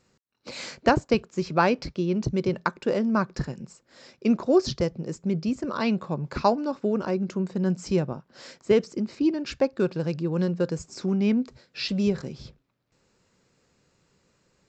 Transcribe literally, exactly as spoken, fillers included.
Das deckt sich weitgehend mit den aktuellen Markttrends. In Großstädten ist mit diesem Einkommen kaum noch Wohneigentum finanzierbar. Selbst in vielen Speckgürtelregionen wird es zunehmend schwierig.